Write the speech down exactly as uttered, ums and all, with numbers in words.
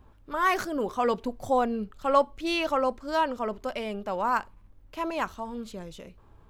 ไม่คือหนูเคารพทุกคนเคารพพี่เคารพเพื่อนเคารพตัวเองแต่ว่าแค่ไม่อยากเข้าห้องเชียร์เฉย